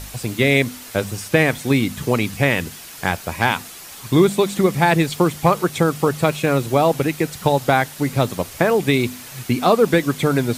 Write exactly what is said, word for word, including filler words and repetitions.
passing game as the Stamps lead twenty ten at the half. Lewis looks to have had his first punt return for a touchdown as well, but it gets called back because of a penalty. The other big return in this